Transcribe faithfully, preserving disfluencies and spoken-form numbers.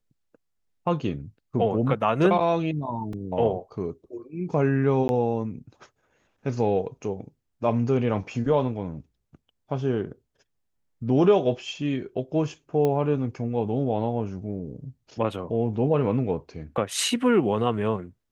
하긴 그 어, 그러니까 나는, 몸짱이나 어, 그 돈 관련해서 좀 남들이랑 비교하는 거는 사실 노력 없이 얻고 싶어 하려는 경우가 너무 많아가지고 맞아. 어 너무 많이 맞는 것 같아. 그러니까 십을 원하면